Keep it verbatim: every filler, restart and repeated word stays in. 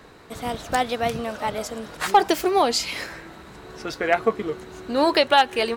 S-ar sparge paginile în care sunt. Foarte frumoși. Să speria copilul? Nu, că îi plac, el